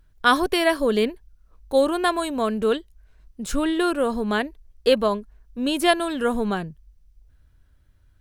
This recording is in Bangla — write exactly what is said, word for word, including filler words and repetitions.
আহতেরা হলেন করুণাময়ী মণ্ডল, ঝুল্লুর রহমান এবং মিজানুল রহমান।